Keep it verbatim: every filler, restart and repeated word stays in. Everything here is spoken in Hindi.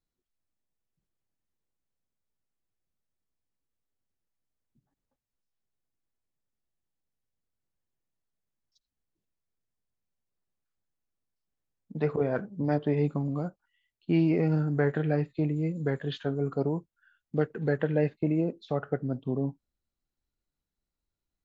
देखो यार, मैं तो यही कहूंगा कि बेटर लाइफ के लिए बेटर स्ट्रगल करो, बट बेटर लाइफ के लिए शॉर्टकट मत ढूंढो।